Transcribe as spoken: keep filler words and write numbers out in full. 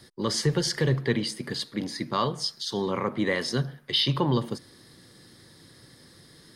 Les seves característiques principals són la rapidesa així com la facilitat.